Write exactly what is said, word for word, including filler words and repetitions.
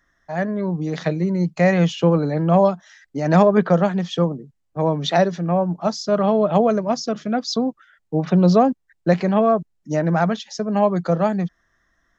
عني وبيخليني كاره الشغل، لان هو يعني هو بيكرهني في شغلي. هو مش عارف ان هو مقصر، هو هو اللي مقصر في نفسه وفي النظام، لكن هو يعني ما عملش حساب ان هو بيكرهني